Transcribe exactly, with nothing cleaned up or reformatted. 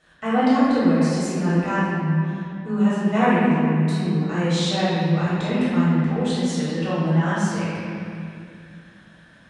I went afterwards to see Mother Catherine, who has a very good room too. I assure you I don't mind the poor sisters at all monastic.